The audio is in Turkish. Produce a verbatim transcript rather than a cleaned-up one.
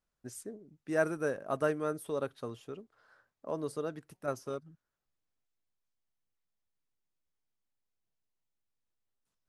mühendisiyim. Bir yerde de aday mühendis olarak çalışıyorum. Ondan sonra bittikten sonra